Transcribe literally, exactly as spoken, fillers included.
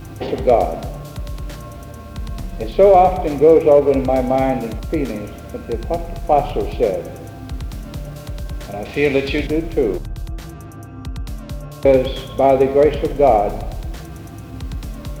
to God. It so often goes over in my mind and feelings what the Apostle said, and I feel that you do too. Because by the grace of God,